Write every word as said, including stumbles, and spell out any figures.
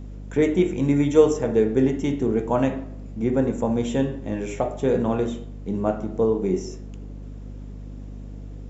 Creative individuals have the ability to reconnect given information and restructure knowledge in multiple ways.